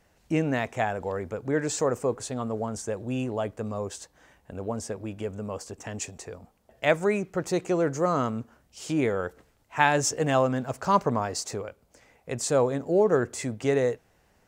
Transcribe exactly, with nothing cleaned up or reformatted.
in that category, but we're just sort of focusing on the ones that we like the most and the ones that we give the most attention to. Every particular drum here has an element of compromise to it. And so in order to get it